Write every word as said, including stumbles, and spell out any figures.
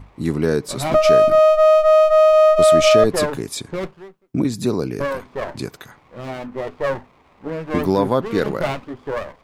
является случайным. Посвящается Кэти. Мы сделали это, детка. Глава первая.